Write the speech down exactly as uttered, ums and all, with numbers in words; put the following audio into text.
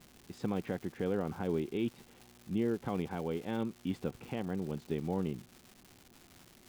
a semi-tractor trailer on Highway eight near County Highway M east of Cameron Wednesday morning.